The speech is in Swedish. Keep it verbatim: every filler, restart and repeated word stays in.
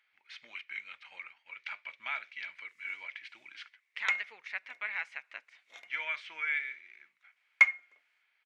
småhusbyggandet har, har tappat mark jämfört med hur det varit historiskt. Kan det fortsätta på det här sättet? Ja, alltså... Eh,